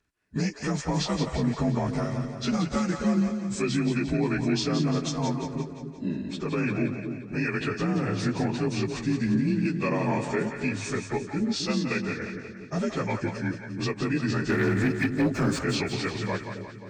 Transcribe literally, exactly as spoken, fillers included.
Mais quand je pensais à votre premier compte bancaire, c'est dans le temps à l'école, vous faisiez vos dépôts avec vos cents dans la petite enveloppe, là. Hum, c'était bien beau. Mais avec le temps, ce compte-là vous a coûté des milliers de dollars en frais, et vous ne faites pas une scène d'intérêt. Avec la banque Q, vous obtenez des intérêts élevés et aucun frais sur vos virements.